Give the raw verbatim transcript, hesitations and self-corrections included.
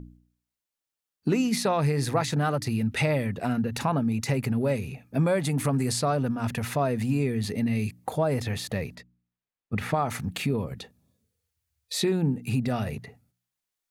Lee saw his rationality impaired and autonomy taken away, emerging from the asylum after five years in a quieter state, but far from cured. Soon he died.